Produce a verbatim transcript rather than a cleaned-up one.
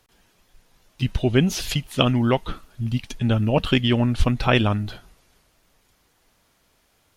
Die Provinz Phitsanulok liegt in der Nordregion von Thailand.